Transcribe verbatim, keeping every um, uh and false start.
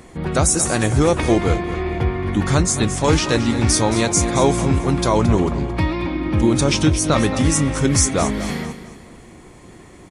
Das ist eine Hörprobe. Du kannst den vollständigen Song jetzt kaufen und downloaden. Du unterstützt damit diesen Künstler.